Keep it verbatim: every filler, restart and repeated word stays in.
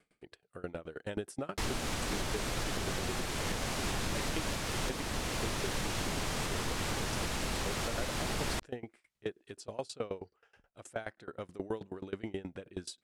or another. And it's not just I almost think it, it's also a factor of the world we're living in that is